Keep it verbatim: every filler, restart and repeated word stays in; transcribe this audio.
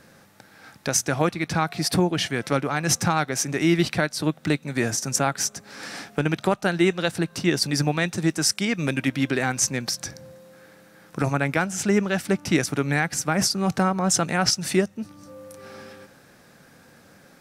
dass der heutige Tag historisch wird, weil du eines Tages in der Ewigkeit zurückblicken wirst und sagst, wenn du mit Gott dein Leben reflektierst, und diese Momente wird es geben, wenn du die Bibel ernst nimmst, wo du auch mal dein ganzes Leben reflektierst, wo du merkst, weißt du noch damals am ersten vierten